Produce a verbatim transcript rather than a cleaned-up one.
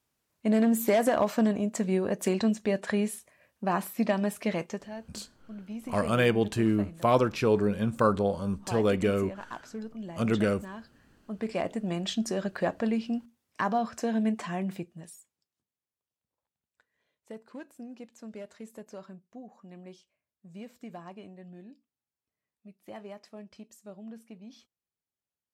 In einem sehr, sehr offenen Interview erzählt uns Beatrice, was sie damals gerettet hat und wie sie are unable to father children infertile until they go undergo und begleitet Menschen zu ihrer körperlichen, aber auch zu ihrer mentalen Fitness. Seit kurzem gibt es von Beatrice dazu auch ein Buch, nämlich Wirf die Waage in den Müll, mit sehr wertvollen Tipps, warum das Gewicht